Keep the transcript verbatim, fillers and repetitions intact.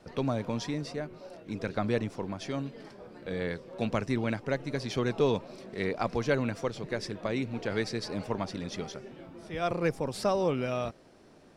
Toma de conciencia, intercambiar información, eh, compartir buenas prácticas y sobre todo eh, apoyar un esfuerzo que hace el país muchas veces en forma silenciosa. Se ha reforzado la